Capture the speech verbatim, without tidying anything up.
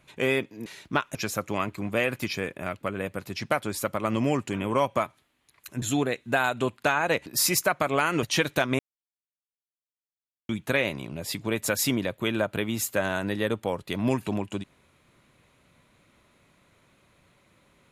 Eh, ma c'è stato anche un vertice al quale lei ha partecipato, si sta parlando molto in Europa, misure da adottare, si sta parlando certamente sui treni, una sicurezza simile a quella prevista negli aeroporti è molto molto difficile.